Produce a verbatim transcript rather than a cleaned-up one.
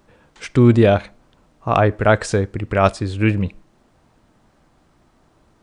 štúdiách a aj praxe pri práci s ľuďmi.